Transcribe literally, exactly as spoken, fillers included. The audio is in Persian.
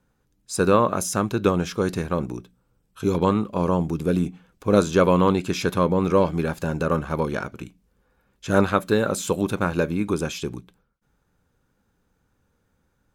صدا از سمت دانشگاه تهران بود. خیابان آرام بود ولی پر از جوانانی که شتابان راه می‌رفتند در آن هوای ابری. چند هفته از سقوط پهلوی گذشته بود.